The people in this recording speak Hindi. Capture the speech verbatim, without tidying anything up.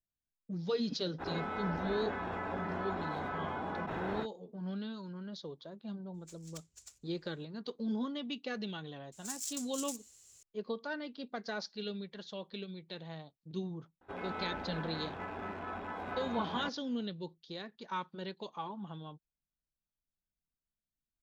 वही चलते हैं, तो वो वो मिला। हाँ, तो वो उन्होंने उन्होंने सोचा कि हम लोग मतलब ये कर लेंगे, तो उन्होंने भी क्या दिमाग लगाया था ना कि वो लोग, एक होता है ना कि पचास किलोमीटर सौ किलोमीटर है दूर कोई कैब चल रही है, तो वहां से उन्होंने बुक किया कि आप मेरे को आओ, हम